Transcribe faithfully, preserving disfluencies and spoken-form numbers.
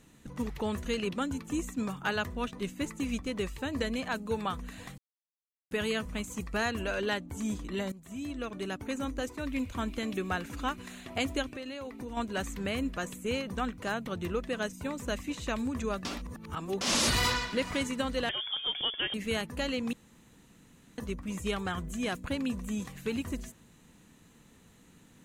pour contrer les banditismes à l'approche des festivités de fin d'année à Goma. Le supérieur principal l'a dit lundi lors de la présentation d'une trentaine de malfrats interpellés au courant de la semaine passée dans le cadre de l'opération Safi Chamou Djouago. Le président de la République est arrivé à Kalemi depuis hier mardi après-midi. Félix